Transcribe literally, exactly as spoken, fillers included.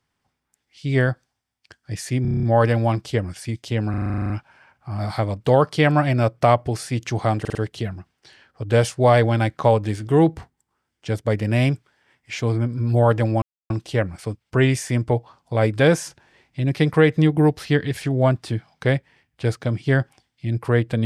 here, I see more than one camera. See camera, uh, I have a door camera and a Topo C two hundred camera. So that's why when I call this group, just by the name, it shows me more than one camera. So pretty simple like this. And you can create new groups here if you want to, okay? Just come here and create a new